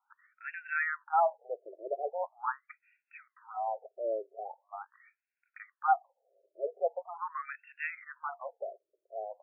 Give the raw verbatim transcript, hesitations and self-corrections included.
I know that I am complicated. I don't like to brag all that much. Okay, but let's take a moment today in my own life. Um,